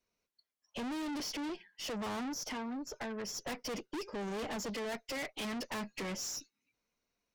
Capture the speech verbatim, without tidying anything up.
In the industry, Siobhan's talents are respected equally as a director and actress.